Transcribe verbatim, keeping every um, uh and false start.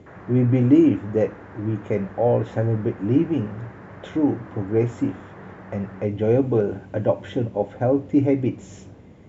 We believe that we can all celebrate living through progressive and enjoyable adoption of healthy habits